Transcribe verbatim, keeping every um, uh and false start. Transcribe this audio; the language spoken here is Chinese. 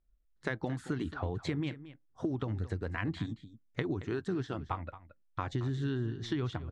在公司里头见面互动的这个难题，哎，我觉得这个是很棒的啊，其实是是有想